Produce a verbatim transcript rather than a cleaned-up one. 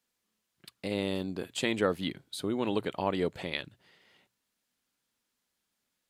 and change our view. So we want to look at audio pan.